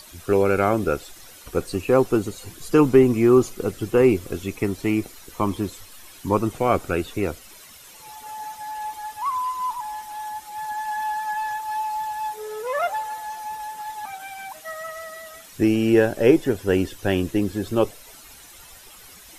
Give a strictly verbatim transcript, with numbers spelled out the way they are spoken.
the floor around us. But the shelf is still being used uh, today, as you can see from this modern fireplace here. The uh, age of these paintings is not